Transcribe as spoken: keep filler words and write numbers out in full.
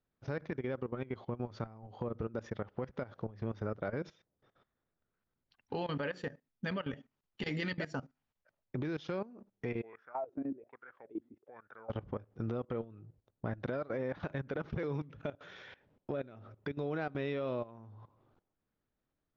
¿Sabes que te quería proponer que juguemos a un juego de preguntas y respuestas como hicimos la otra vez? Uh, me parece. Démosle. ¿Qué- ¿Quién empieza? Empiezo yo. Eh, se va a hacer de qué preferís, ¿viste? Entre dos respuestas, entre dos preguntas. Bueno, entre, dos- eh, entre dos preguntas. Bueno, tengo una medio.